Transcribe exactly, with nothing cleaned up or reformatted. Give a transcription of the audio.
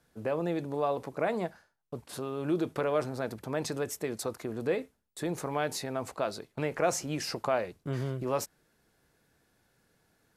Де вони відбували покарання? От люди переважно знають, тобто менше двадцять відсотків людей цю інформацію нам вказують. Вони якраз її шукають. Угу. І, власне,